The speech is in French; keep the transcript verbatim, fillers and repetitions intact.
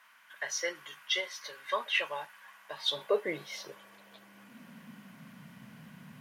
à celle de Jesse Ventura par son populisme.